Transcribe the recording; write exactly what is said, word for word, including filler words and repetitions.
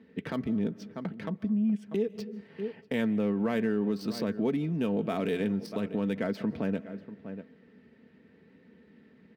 accompanies accompanies it, and the writer was just like, what do you know about it? And it's like one of the guys from Planet